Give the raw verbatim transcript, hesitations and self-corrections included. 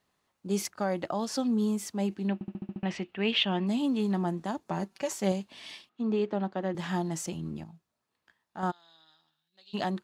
Discard also means may pinupunta na situation na hindi naman dapat kasi hindi ito nakatadhana sa inyo. Ah, naging